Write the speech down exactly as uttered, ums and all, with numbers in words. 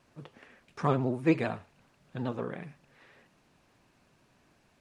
Primal Vigor, another rare.